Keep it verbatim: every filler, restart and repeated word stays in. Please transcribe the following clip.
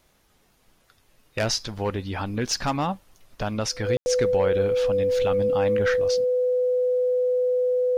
Erst wurde die Handelskammer, dann das Gerichtsgebäude von den Flammen eingeschlossen.